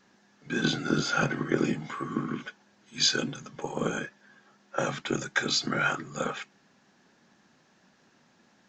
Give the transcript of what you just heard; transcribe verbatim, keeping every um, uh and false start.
Business had really improved, he said to the boy, after the customer had left.